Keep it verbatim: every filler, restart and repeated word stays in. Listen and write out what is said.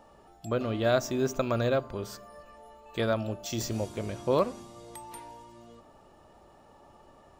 Bueno, ya así de esta manera pues queda muchísimo que mejor.